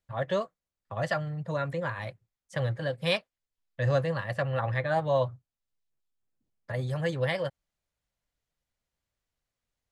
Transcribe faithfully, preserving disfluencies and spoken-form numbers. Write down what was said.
Thổi trước, thổi xong thu âm tiếng lại, xong mình tới lượt hát, rồi thu âm tiếng lại xong lòng hai cái đó vô, tại vì không thể vừa hát được.